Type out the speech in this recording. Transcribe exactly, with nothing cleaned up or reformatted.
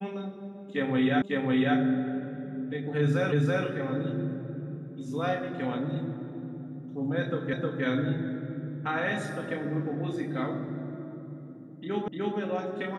que é uma I A, que é uma I A, vem com ReZero, ReZero que é uma linha, Slime, que é uma linha, com Metal, que é a linha, a Espa, que é um grupo musical, e o Overlord, que é uma